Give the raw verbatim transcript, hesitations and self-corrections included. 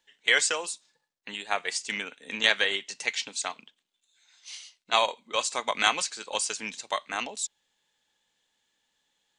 hair cells, and you have a stimul and you have a detection of sound. Now we also talk about mammals because it also says we need to talk about mammals.